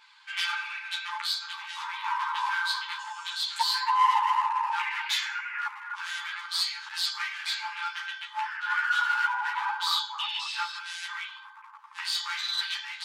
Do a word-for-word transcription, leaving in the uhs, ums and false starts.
Traveling at approximately three hundred thousand kilometers per second. Number two. The frequency of this wave is one hundred one point four megahertz. Number three. This wave originates